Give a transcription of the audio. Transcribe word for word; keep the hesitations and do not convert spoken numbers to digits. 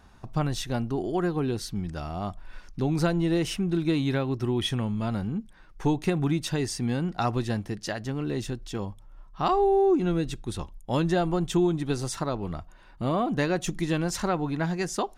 답하는 시간도 오래 걸렸습니다. 농산일에 힘들게 일하고 들어오신 엄마는 부엌에 물이 차 있으면 아버지한테 짜증을 내셨죠. 아우 이놈의 집구석 언제 한번 좋은 집에서 살아보나. 어? 내가 죽기 전에 살아보기나 하겠어?